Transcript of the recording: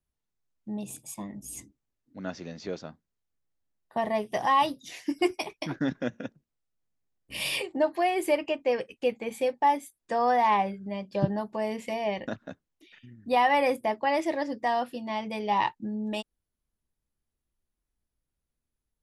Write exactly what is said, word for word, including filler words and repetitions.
Miss Sans. Una silenciosa. Correcto. Ay, no puede ser que te, que te sepas todas, Nacho, no puede ser. Ya a ver esta, ¿cuál es el resultado final de la